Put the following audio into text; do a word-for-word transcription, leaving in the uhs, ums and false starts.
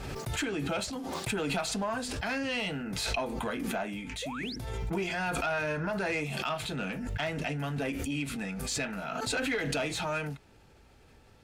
Truly personal, truly customized, and of great value to you. We have a Monday afternoon and a Monday evening seminar. So if you're a daytime